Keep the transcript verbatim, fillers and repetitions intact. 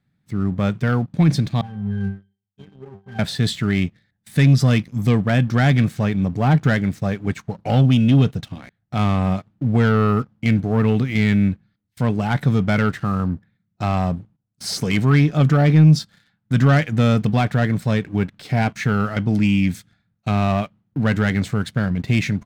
through, but there are points in time where in Warcraft's history, things like the Red Dragonflight and the Black Dragonflight, which were all we knew at the time, uh, were embroiled in, for lack of a better term, uh, slavery of dragons. The, dra- the the Black Dragonflight would capture, I believe, uh, red dragons for experimentation